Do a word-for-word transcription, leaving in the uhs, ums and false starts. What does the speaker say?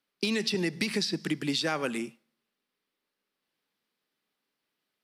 Иначе не биха се приближавали